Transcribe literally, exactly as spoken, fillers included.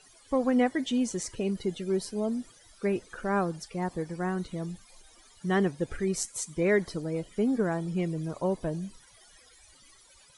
For whenever Jesus came to Jerusalem, great crowds gathered around him. None of the priests dared to lay a finger on him in the open.